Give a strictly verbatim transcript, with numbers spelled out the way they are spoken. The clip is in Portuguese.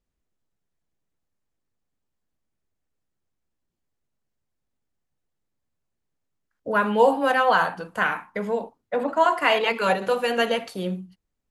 O Amor Mora ao Lado, tá. Eu vou, eu vou colocar ele agora, eu tô vendo ele aqui.